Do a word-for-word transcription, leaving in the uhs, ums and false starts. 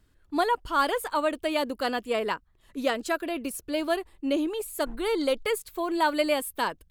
मला फारच आवडतं या दुकानात यायला. यांच्याकडे डिस्प्लेवर नेहमी सगळे लेटेस्ट फोन लावलेले असतात.